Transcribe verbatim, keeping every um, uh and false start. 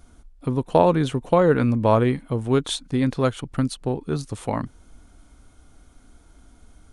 of the qualities required in the body of which the intellectual principle is the form.